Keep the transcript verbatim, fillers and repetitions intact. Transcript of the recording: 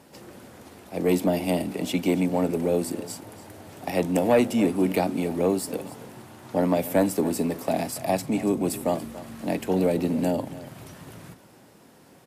I raised my hand, and she gave me one of the roses. I had no idea who had got me a rose, though. One of my friends that was in the class asked me who it was from, and I told her I didn't know.